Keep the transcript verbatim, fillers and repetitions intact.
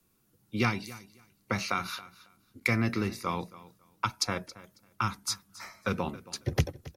iaith bellach genedlaethol ateb at y bont.